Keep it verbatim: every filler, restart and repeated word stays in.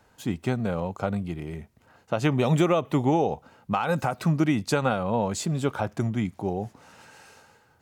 수 있겠네요. 가는 길이. 사실 명절을 앞두고 많은 다툼들이 있잖아요. 심리적 갈등도 있고.